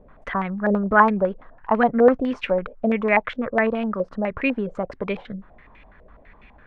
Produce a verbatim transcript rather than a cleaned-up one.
time, running blindly, I went northeastward, in a direction at right angles to my previous expedition.